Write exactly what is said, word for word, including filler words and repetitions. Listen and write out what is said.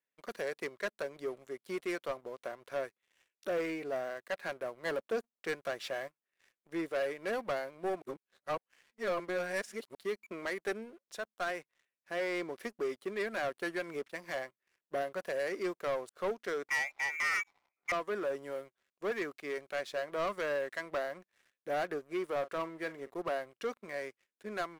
có thể tìm cách tận dụng việc chi tiêu toàn bộ tạm thời. Đây là cách hành động ngay lập tức trên tài sản. Vì vậy, nếu bạn mua một chiếc máy tính xách tay hay một thiết bị chính yếu nào cho doanh nghiệp chẳng hạn, bạn có thể yêu cầu khấu trừ so với lợi nhuận với điều kiện tài sản đó về căn bản đã được ghi vào trong doanh nghiệp của bạn trước ngày thứ năm